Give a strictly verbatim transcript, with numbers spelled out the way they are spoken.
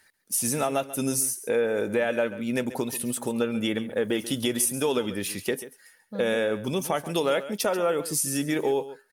Sizin anlattığınız e, değerler yine bu konuştuğumuz konuların diyelim e, belki gerisinde olabilir şirket. E, bunun farkında olarak mı çağırıyorlar yoksa sizi bir o